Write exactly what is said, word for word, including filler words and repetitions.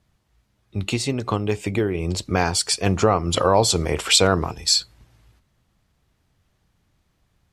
In Kisinakonde figurines, masks, and drums are also made for ceremonies.